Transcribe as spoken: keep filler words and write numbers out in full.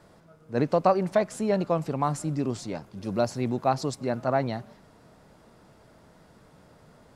Dari total infeksi yang dikonfirmasi di Rusia, tujuh belas ribu kasus diantaranya